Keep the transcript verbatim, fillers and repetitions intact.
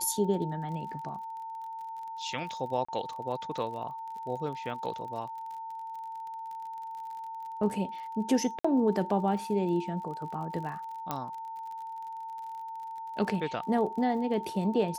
系列里面买哪个包？熊头包、狗头包、兔头包，我会选狗头包。OK， 就是动物的包包系列里选狗头包，对吧？嗯。OK， 对的。那那那个甜点